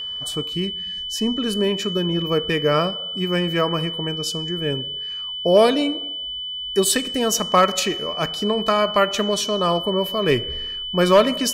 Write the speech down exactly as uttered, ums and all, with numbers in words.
Isso aqui, simplesmente o Danilo vai pegar e vai enviar uma recomendação de venda. Olhem, eu sei que tem essa parte, aqui não está a parte emocional, como eu falei, mas olhem que